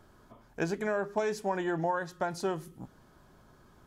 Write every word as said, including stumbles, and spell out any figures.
Is it going to replace one of your more expensive